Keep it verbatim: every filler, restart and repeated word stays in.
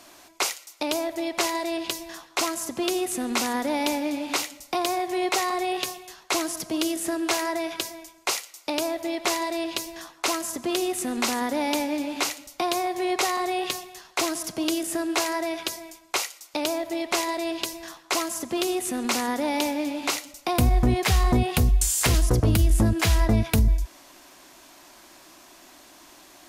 Everybody wants to be somebody. Everybody wants to be somebody. Everybody wants to be somebody. Everybody wants to be somebody. Everybody wants to be somebody. Everybody wants to be somebody.